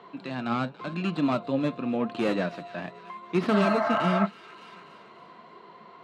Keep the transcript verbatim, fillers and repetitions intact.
इम्तिहानात अगली जमातों में प्रमोट किया जा सकता है। इस हवाले से अहम